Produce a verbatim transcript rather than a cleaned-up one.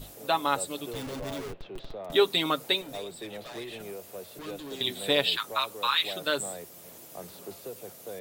da máxima do candle anterior. E eu tenho uma tendência de baixa quando ele fecha abaixo das